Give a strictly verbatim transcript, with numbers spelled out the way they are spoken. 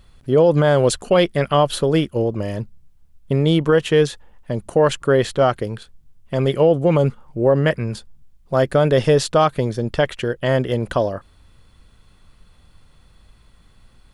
The old man was quite an obsolete old man, in knee breeches and coarse gray stockings, and the old woman wore mittens, like unto his stockings in texture and in color.